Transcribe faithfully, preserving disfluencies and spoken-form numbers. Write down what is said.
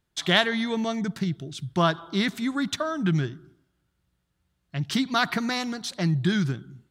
scatter you among the peoples. But if you return to me and keep my commandments and do them,